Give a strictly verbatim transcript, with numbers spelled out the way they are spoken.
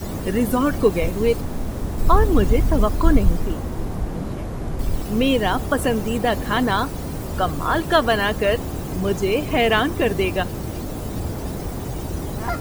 Resort کو گئے ہوئے اور مجھے توقع نہیں تھی۔ میرا پسندیدہ کھانا کمال کا بنا کر مجھے حیران کر دے گا۔